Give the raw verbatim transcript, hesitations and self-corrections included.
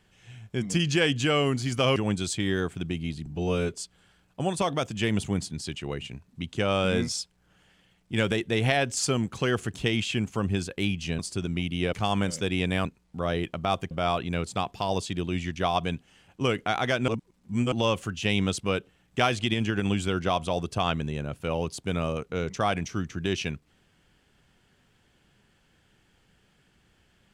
T J Jones, he's the host, joins us here for the Big Easy Blitz. I want to talk about the Jameis Winston situation because, mm-hmm. you know, they, they had some clarification from his agents to the media, comments right. that he announced, right, about, the about, you know, it's not policy to lose your job. And, look, I, I got no, no love for Jameis, but guys get injured and lose their jobs all the time in the N F L. It's been a, a tried and true tradition.